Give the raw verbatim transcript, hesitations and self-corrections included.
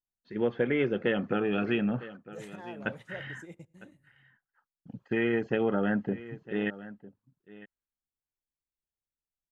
Si vos feliz de que hayan perdido así, ¿no? Ah, la verdad que sí. Sí, seguramente. Eh,